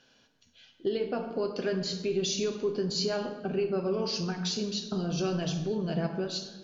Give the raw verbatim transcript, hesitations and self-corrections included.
L'evapotranspiració potencial arriba a valors màxims en les zones vulnerables